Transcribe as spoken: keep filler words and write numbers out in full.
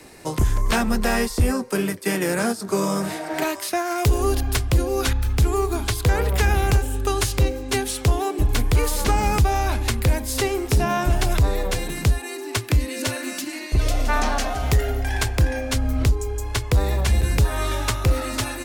Там отдай сил, полетели разгон. Как зовут твою другу? Сколько раз был с ней, не вспомню твои слова, как свинца.